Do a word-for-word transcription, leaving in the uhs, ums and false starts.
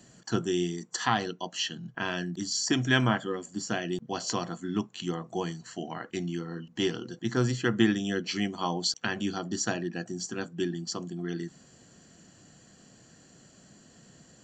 to the tile option, and it's simply a matter of deciding what sort of look you're going for in your build. Because if you're building your dream house and you have decided that instead of building something really